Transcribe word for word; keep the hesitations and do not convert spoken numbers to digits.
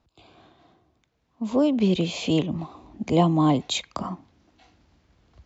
выбери фильм для мальчика